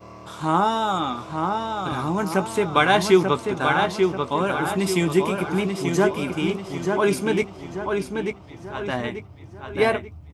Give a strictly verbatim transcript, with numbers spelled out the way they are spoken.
हाँ हाँ, रावण सबसे बड़ा शिव भक्त था, बड़ा शिव भक्त, और उसने शिव जी की कितनी पूजा की थी, और इसमें दिख और इसमें दिख आता है यार।